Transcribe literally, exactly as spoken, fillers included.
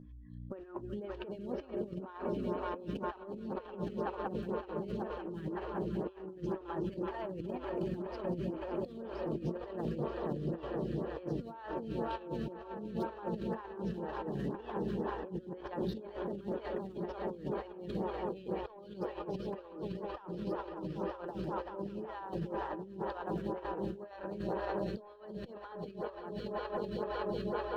Bueno, les queremos informar que estamos esta semana en nuestro más cerca de Belén, estamos ofreciendo todos los servicios de la registraduría. Esto hace que estemos mucho más cercanos a la ciudadanía, en donde ya quienes estén más cerca van a poder tener todos los servicios que hoy prestamos, para la comunidad, para que puedan ver todo el tema de información.